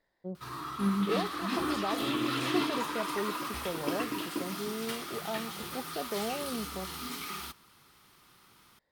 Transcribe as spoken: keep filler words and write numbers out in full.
Hum, eu na faculdade não consegui oferecer apoio psicológico quando o a o curso é bom, então